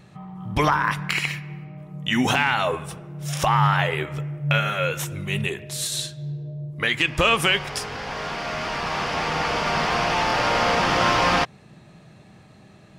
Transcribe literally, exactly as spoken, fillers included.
Black, you have five Earth minutes. Make it perfect.